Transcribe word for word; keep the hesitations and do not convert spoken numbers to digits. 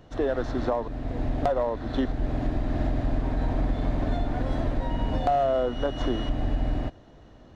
Status is all title of the Jeep. Uh, let's see.